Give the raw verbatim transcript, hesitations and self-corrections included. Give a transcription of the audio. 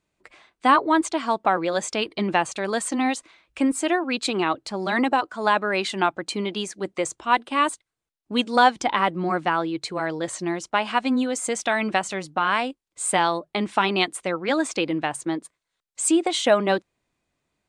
that wants to help our real estate investor listeners, consider reaching out to learn about collaboration opportunities with this podcast. We'd love to add more value to our listeners by having you assist our investors buy, sell, and finance their real estate investments. See the show notes